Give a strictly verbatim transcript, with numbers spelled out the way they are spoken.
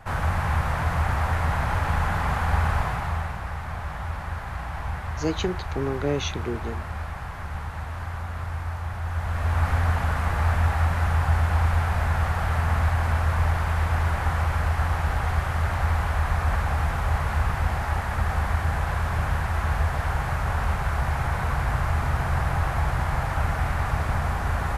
Зачем ты помогаешь людям?